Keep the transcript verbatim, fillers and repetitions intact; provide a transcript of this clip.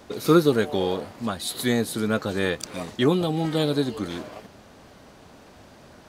それぞれこう、まあ、出演する中で、いろんな問題が出てくる